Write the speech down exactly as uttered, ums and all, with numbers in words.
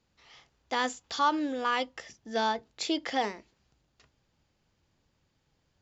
Does Tom like the chicken?